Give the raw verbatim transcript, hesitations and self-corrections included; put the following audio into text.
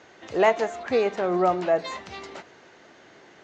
let us create a rum that